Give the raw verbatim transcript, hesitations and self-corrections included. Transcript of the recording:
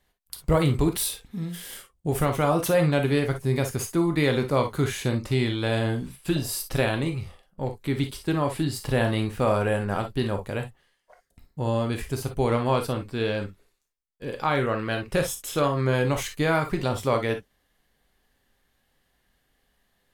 bra inputs. Mm. Och framförallt så ägnade vi faktiskt en ganska stor del av kursen till eh, fysträning och vikten av fysträning för en alpinåkare. Och vi fick testa på dem och ha ett sånt eh, Ironman-test som eh, norska skidlandslaget